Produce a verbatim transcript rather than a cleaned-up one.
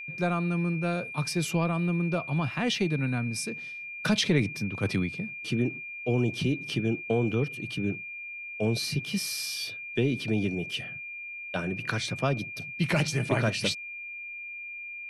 anlamında, aksesuar anlamında ama her şeyden önemlisi kaç kere gittin Ducati Week'e? iki bin on iki, iki bin on dört, iki bin on sekiz ve iki bin yirmi iki. Yani birkaç defa gittim. Birkaç defa Birkaç defa.